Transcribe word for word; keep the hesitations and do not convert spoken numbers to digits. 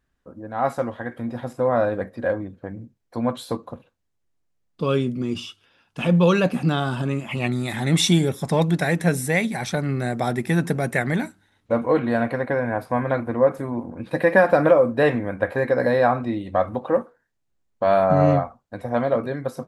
يعني عسل وحاجات من دي، حاسس ان هو هيبقى كتير قوي، فاهم؟ تو ماتش سكر. طيب ماشي. تحب اقول لك احنا هن... يعني هنمشي الخطوات بتاعتها ازاي عشان بعد كده تبقى تعملها؟ طب قول لي، انا كده كده يعني هسمع منك دلوقتي، وانت كده كده هتعملها قدامي، ما انت كده كده جاي عندي بعد بكره، امم فانت هتعملها قدامي بس.